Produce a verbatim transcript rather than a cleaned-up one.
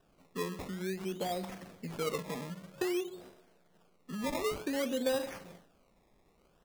So she used it as zero point two. Then modulus